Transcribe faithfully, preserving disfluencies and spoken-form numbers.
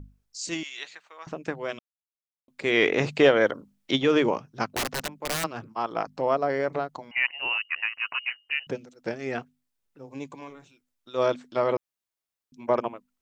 Sí, es que fue bastante bueno. Que es que, a ver, y yo digo, la cuarta temporada no es mala, toda la guerra con entretenida. Lo único malo es lo del- la verdad, bar no me.